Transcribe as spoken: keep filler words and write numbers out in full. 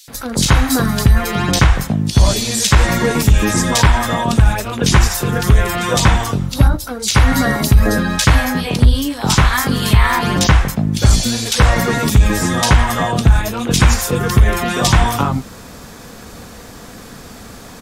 On Miami. Party in the city where the heat's on all night on the beach till the break of dawn. Welcome to Miami. Bienvenido a Miami. Bouncing in the club where the heat's on all night on the beach till the break of dawn. I'm